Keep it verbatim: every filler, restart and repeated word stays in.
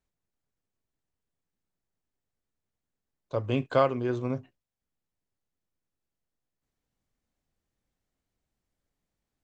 Tá bem caro mesmo, né?